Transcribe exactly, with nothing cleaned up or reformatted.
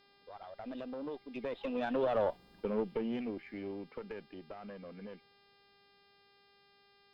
သွားတာဒါပေမဲ့လက်မုံတို့ဒီဘက်ရှင်ဝင်ရတို့ကတော့ကျွန်တော်တို့ပရင်းတို့ရွှေတို့ထွက်တဲ့ဒေတာနဲ့တော့နည်းနည်း